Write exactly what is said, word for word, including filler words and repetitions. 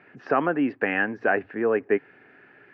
some of these bands, I feel like they